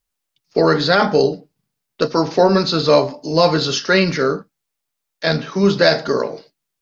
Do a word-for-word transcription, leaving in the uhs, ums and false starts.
For example, the performances of "Love Is a Stranger" and "Who's That Girl?